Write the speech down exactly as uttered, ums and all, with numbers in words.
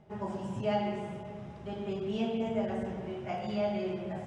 oficiales dependientes de la Secretaría de Educación.